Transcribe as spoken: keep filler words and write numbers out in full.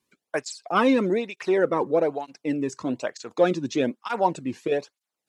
it's, I am really clear about what I want in this context of going to the gym. I want to be fit.